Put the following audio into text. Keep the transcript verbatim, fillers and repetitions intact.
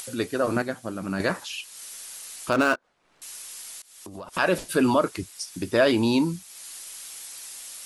قبل كده ونجح ولا ما نجحش. فانا عارف الماركت بتاعي مين،